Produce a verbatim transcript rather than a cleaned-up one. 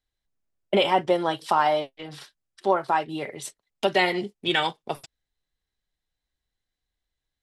and it had been like five, four or five years. But then, you know,